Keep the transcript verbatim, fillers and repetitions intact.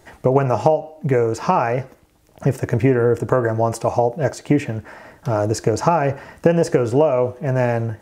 But when the halt goes high, if the computer, if the program wants to halt execution, uh, this goes high, then this goes low, and then